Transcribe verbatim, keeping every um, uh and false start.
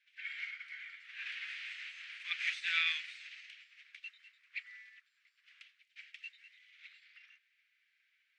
Fuck yourselves.